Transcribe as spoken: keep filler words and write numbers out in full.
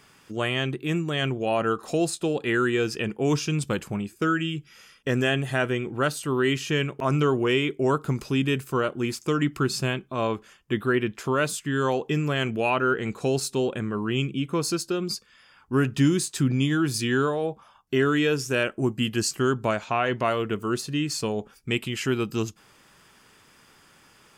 land, inland water, coastal areas, and oceans by twenty thirty, and then having restoration underway or completed for at least thirty percent of degraded terrestrial, inland water, and coastal and marine ecosystems, reduce to near zero areas that would be disturbed by high biodiversity, so making sure that those